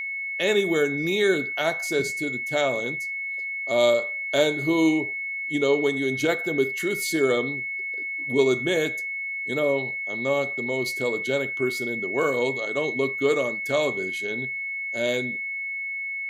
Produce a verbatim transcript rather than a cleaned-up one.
anywhere near access to the talent, uh, and who, you know, when you inject them with truth serum, will admit, you know, I'm not the most telegenic person in the world. I don't look good on television. And